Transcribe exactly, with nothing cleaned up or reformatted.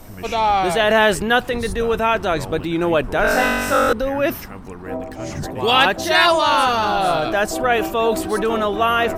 This ad has nothing to do with hot dogs, but do you know what does have something to do with? Coachella! That's right, folks. We're doing a live